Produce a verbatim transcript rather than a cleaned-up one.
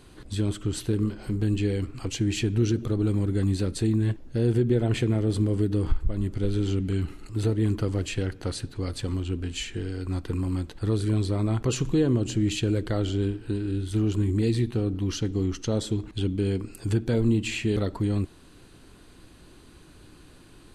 W związku z tym będzie oczywiście duży problem organizacyjny. Wybieram się na rozmowy do pani prezes, żeby zorientować się, jak ta sytuacja może być na ten moment rozwiązana. Poszukujemy oczywiście lekarzy z różnych miejsc i to od dłuższego już czasu, żeby wypełnić brakujące